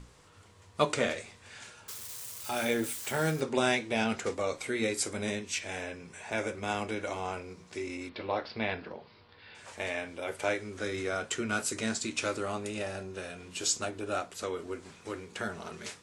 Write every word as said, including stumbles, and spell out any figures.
Okay, I've turned the blank down to about three eighths of an inch and have it mounted on the deluxe mandrel. And I've tightened the uh, two nuts against each other on the end and just snugged it up so it wouldn't, wouldn't turn on me.